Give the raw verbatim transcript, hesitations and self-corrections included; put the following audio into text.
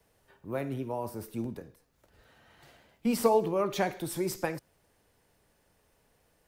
when he was a student. He sold WorldCheck to Swiss banks